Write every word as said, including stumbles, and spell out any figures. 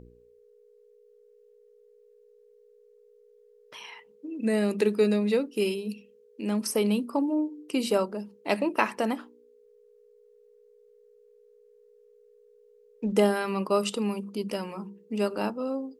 Não, truco eu não joguei. Não sei nem como que joga. É com carta, né? Dama, gosto muito de dama. Jogava